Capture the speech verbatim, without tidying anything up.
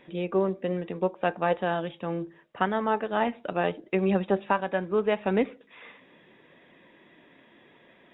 Diego und bin mit dem Rucksack weiter Richtung Panama gereist, aber ich, irgendwie habe ich das Fahrrad dann so sehr vermisst,